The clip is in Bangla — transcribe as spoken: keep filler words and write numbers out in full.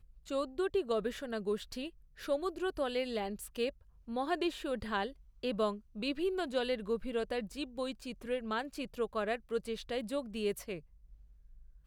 চোদ্দোটি গবেষণা গোষ্ঠী সমুদ্রতলের ল্যান্ডস্কেপ, মহাদেশীয় ঢাল এবং বিভিন্ন জলের গভীরতার জীববৈচিত্র্যের মানচিত্র করার প্রচেষ্টায় যোগ দিয়েছে।